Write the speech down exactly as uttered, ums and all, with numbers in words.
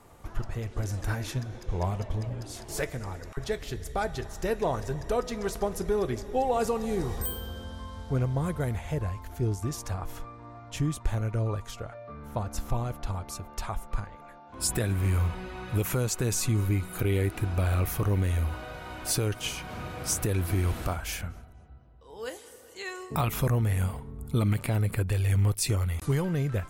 Prepared presentation, polite applause. Second item, projections, budgets, deadlines and dodging responsibilities. All eyes on you. When a migraine headache feels this tough, choose Panadol Extra. Fights five types of tough pain. Stelvio, the first S U V created by Alfa Romeo. Search Stelvio Passion. Alfa Romeo, la meccanica delle emozioni. We all need that